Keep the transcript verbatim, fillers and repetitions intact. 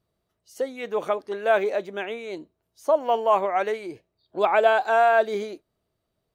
سيد خلق الله أجمعين صلى الله عليه وعلى آله